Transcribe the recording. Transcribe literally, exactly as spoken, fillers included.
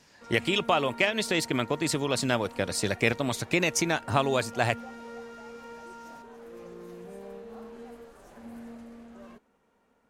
Ja kilpailu on käynnissä Iskemän kotisivuilla. Sinä voit käydä siellä kertomassa, kenet sinä haluaisit lähettää.